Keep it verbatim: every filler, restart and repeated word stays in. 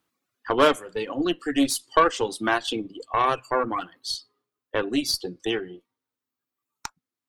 However, they only produce partials matching the odd harmonics, at least in theory.